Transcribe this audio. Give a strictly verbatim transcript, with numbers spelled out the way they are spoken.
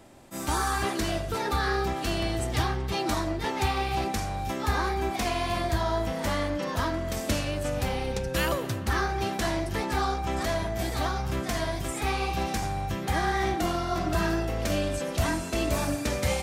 Our little monkeys jumping on the bed, one tail off and bumped his head. Monkey phoned the doctor, the doctor said, no more monkeys jumping on the bed.